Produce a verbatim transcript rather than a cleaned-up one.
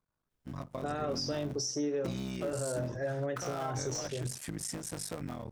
Um rapaz Ah, O grande. Sonho Impossível. Aham, Isso. é muito Cara, massa eu esse acho filme. esse filme sensacional.